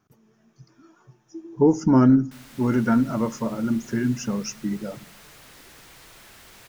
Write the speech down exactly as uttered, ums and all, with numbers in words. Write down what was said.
Hofmann wurde dann aber vor allem Filmschauspieler.